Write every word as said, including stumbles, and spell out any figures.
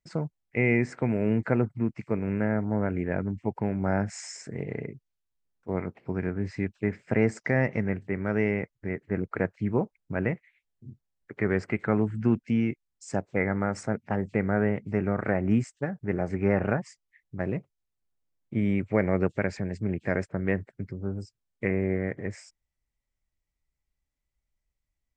Eso es como un Call of Duty con una modalidad un poco más, eh, por- podría decirte, fresca en el tema de, de, de lo creativo, ¿vale? Porque ves que Call of Duty se apega más al, al tema de, de lo realista, de las guerras, ¿vale? Y bueno, de operaciones militares también. Entonces, eh, es